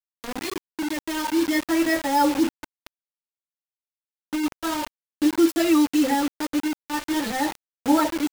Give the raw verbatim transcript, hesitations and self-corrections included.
अभी जैसा ही रहता है बिल्कुल सही होगी है, उसका जो पार्टनर है वो